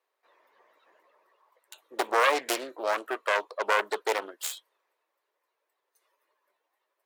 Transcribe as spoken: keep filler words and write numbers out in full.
The boy didn't want to talk about the pyramids.